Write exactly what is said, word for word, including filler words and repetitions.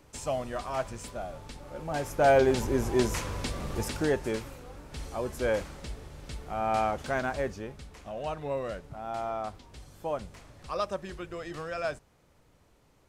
Sound, your artist style? Well, my style is, is, is, is creative, I would say. Uh, kind of edgy. And one more word. Uh, fun. A lot of people don't even realize